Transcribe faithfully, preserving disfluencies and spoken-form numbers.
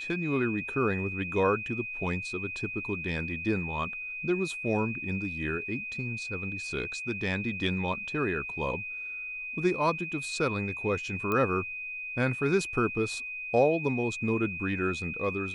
continually recurring with regard to the points of a typical Dandy Dinmont, there was formed in the year eighteen seventy-six the Dandy Dinmont Terrier Club, with the object of settling the question forever, and for this purpose all the most noted breeders and others